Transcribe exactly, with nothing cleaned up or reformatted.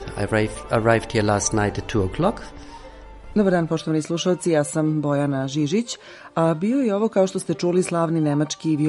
I arrived, arrived here last night at two o'clock. Dobar dan, poštovani slušalci, ja sam Bojana Žižić, a bio je ovo, kao što ste čuli, slavni nemački